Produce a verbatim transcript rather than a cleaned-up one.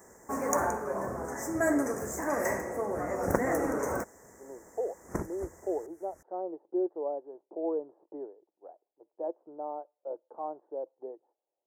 침 맞는 것도 싫어해, 무서워해. 근데 he means poor. He means poor. He's not trying to spiritualize as poor in spirit. Right. But that's not a concept that